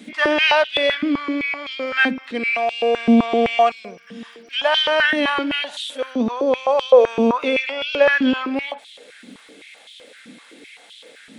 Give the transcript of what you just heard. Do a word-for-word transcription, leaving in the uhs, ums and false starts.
كتاب مكنون لا يمسه إلا المطهرون